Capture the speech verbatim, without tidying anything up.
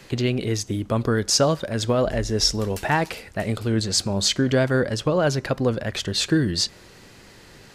Packaging is the bumper itself, as well as this little pack that includes a small screwdriver as well as a couple of extra screws.